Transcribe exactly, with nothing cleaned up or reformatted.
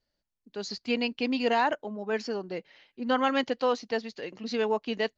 Entonces tienen que migrar o moverse donde, y normalmente todos, si te has visto, inclusive Walking Dead,